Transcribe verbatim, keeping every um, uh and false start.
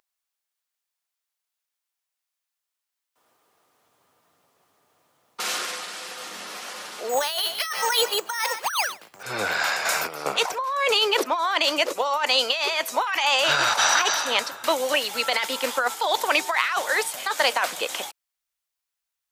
Wake up, ladybug! It's morning, it's morning, it's morning, it's morning! I can't believe we've been at Beacon for a full twenty-four hours. Not that I thought we'd get kicked